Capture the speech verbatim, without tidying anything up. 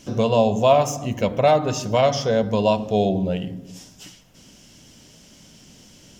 была у вас, и каб радость вашая была полной.